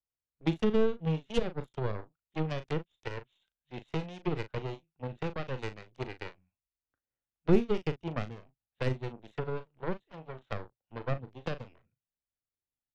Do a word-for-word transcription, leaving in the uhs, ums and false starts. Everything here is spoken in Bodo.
बिसोरो नैजि आगस्तआव इउनाइटेड स्टेट्स जिसेनि बेरेखायै मोनसे बादायलायनाय गेलेदों। बै एखे टीमानो जायजों बिसोरो लस एन्जेल्सआव मोगा-मोगि जादोंमोन।